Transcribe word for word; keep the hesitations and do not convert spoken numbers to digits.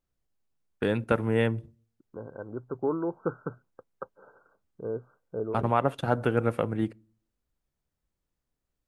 في انتر ميامي. يعني جبت كله. ماشي، حلو انا ده. ما اعرفش حد غيرنا في امريكا.